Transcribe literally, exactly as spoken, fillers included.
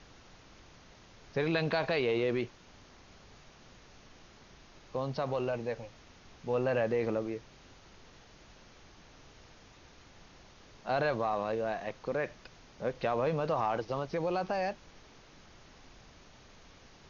श्रीलंका का ही है ये भी। कौन सा बॉलर देखो, बॉलर है देख लो ये। अरे वाह भाई वाह, एक्यूरेट। क्या भाई, मैं तो हार्ड समझ के बोला था यार।